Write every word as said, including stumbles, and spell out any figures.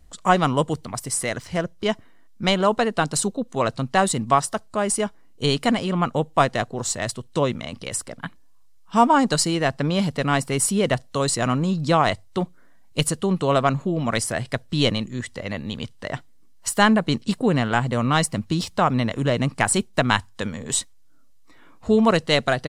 aivan loputtomasti self-helppiä. Meille opetetaan, että sukupuolet on täysin vastakkaisia, eikä ne ilman oppaita ja kursseja istu toimeen keskenään. Havainto siitä, että miehet ja naiset ei siedä toisiaan, on niin jaettu, että se tuntuu olevan huumorissa ehkä pienin yhteinen nimittäjä. Stand-upin ikuinen lähde on naisten pihtaaminen ja yleinen käsittämättömyys. Huumoriteeparit